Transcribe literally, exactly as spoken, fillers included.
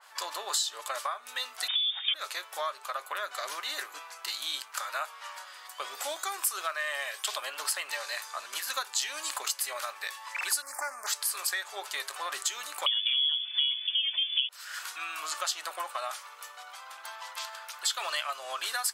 とどうしようかな。盤面的が結構あるから、これはガブリエル打っていいかな。これ無効貫通がねちょっとめんどくさいんだよね。あの水がじゅうにこ必要なんで、水に昆布質の正方形ってことでじゅうにこ、うん難しいところかな。しかもねあのリーダース